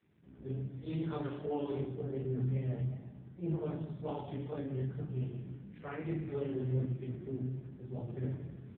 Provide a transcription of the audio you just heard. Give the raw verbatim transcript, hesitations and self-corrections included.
The income is all you put in your hand. You know, it's what you put in your cooking. Try to get good with what you can do as well too.